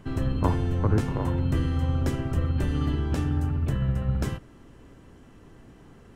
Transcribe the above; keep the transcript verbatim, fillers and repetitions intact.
あ、あれか。